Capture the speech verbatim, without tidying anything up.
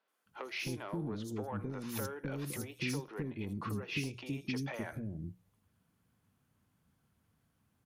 Hoshino was born the third of three children in Kurashiki, Japan.